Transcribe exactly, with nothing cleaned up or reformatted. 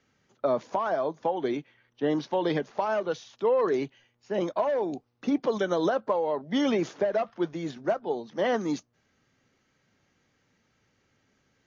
uh, filed, Foley, James Foley had filed a story saying, oh, people in Aleppo are really fed up with these rebels. Man, these